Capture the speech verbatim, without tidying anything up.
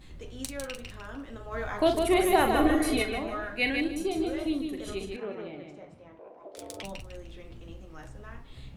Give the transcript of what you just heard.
the easier it'll become and the more you'll actually Ko chwesa bang chiemo, geno nitie ni kiny to chieng' biro rieny. Won't really drink anything less than that.